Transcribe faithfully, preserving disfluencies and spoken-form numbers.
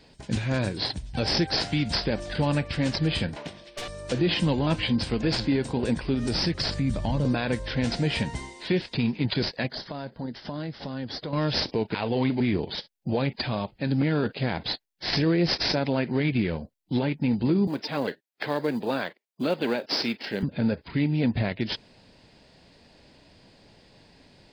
and has a six-speed Steptronic transmission. Additional options for this vehicle include the six-speed automatic transmission, fifteen inches by five point five five star-spoke alloy wheels, white top and mirror caps, Sirius satellite radio, lightning blue metallic, carbon black, leatherette seat trim and the premium package.